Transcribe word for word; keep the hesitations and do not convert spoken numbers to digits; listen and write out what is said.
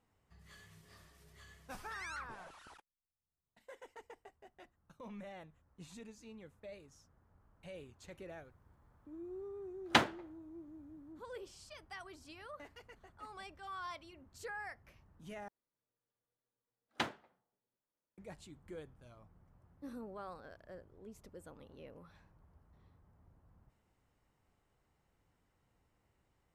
Oh man, you should have seen your face. Hey, check it out. Holy shit, that was you? Oh my god, you jerk! Yeah. I got you good, though. Oh, well, uh, at least it was only you.